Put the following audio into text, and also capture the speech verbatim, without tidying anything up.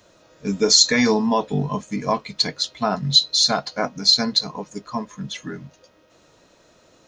The scale model of the architect's plans sat at the center of the conference room.